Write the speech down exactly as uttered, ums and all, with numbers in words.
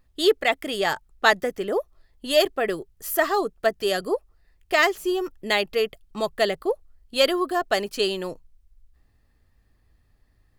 ఈ ప్రక్రియ పద్ధతిలో ఏర్పడు సహ ఉత్పత్తియగు కాల్సియం నైట్రేట్ మొక్కలకు ఎరువుగా పనిచేయును.